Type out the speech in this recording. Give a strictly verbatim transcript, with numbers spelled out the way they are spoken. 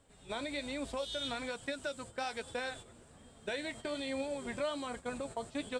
ನನಗೆ ನೀವು ಸೋತರೆ ನನಗೆ ಅತ್ಯಂತ ದುಃಖ ಆಗುತ್ತೆ. ದಯವಿಟ್ಟು ನೀವು ವಿಡ್ರಾ ಮಾಡ್ಕೊಂಡು ಪಕ್ಷದ ಜೊತೆ